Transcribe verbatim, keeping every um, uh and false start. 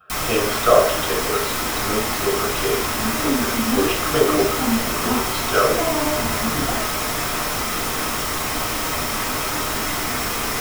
King stopped to take her smooth silver cape, which twinkled with stones.